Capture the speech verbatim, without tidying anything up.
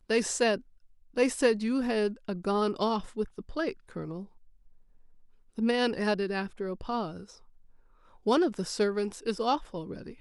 They said, they said you had uh, gone off with the plate, Colonel. The man added after a pause, one of the servants is off already.